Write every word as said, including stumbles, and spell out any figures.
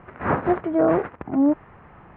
You have to do